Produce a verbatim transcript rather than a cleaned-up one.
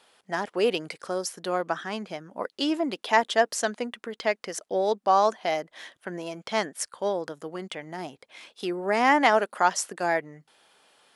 not waiting to close the door behind him or even to catch up something to protect his old bald head from the intense cold of the winter night. He ran out across the garden.